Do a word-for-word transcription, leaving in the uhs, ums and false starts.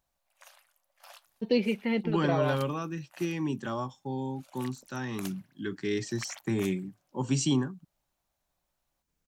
¿Tú hiciste en tu Bueno, la trabajo? verdad es que mi trabajo consta en lo que es este oficina.